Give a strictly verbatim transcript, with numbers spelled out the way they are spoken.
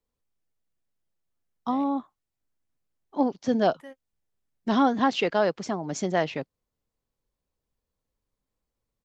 哦哦，真的。对，然后它雪糕也不像我们现在的雪